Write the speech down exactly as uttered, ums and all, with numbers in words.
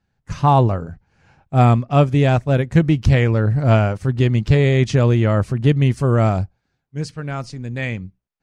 Collar um, of The Athletic. Could be Kaler. Uh, forgive me, K A H L E R. Forgive me for uh, mispronouncing the name.